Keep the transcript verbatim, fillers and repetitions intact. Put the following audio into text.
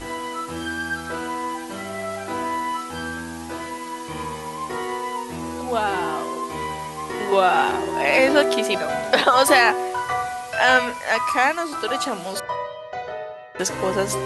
Wow, wow, eso exquisito. O sea, um, acá nosotros echamos las cosas